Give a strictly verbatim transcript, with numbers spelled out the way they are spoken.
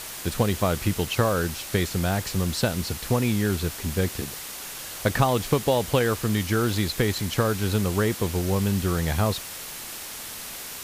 The twenty-five people charged face a maximum sentence of twenty years if convicted. A college football player from New Jersey is facing charges in the rape of a woman during a house